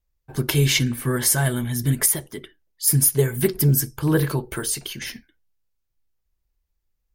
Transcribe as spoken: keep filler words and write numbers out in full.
application for asylum has been accepted since they are victims of political persecution.